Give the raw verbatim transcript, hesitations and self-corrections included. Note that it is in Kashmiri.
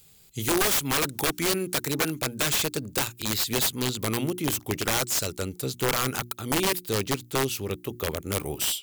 یہِ اوس ملک گوپیَن تقریباً پنداہ شیتھ تہٕ داہ عیسویَس منٛز بنوومُت یُس گجرات سلطنتس دوران اکھ امیر تٲجر تہٕ سورتُک گورنر اوس۔